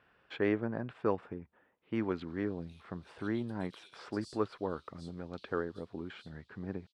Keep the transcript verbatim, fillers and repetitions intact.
Shaven and filthy, he was reeling from three nights' sleepless work on the Military Revolutionary Committee.